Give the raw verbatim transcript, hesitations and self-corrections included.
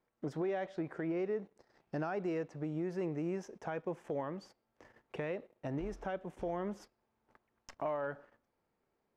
is we actually created an idea to be using these type of forms, okay? And these type of forms are